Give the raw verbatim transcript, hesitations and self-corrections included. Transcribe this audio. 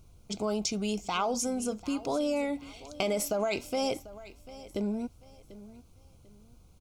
there's going to be thousands of people here and it's the right fit, then